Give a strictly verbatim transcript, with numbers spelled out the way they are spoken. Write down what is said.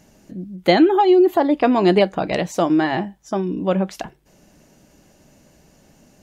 Den har ju ungefär lika många deltagare som, som vår högsta.